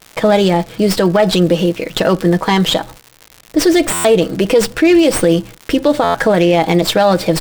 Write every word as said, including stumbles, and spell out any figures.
Caleria used a wedging behavior to open the clamshell. This was exciting because previously, people thought Caleria and its relatives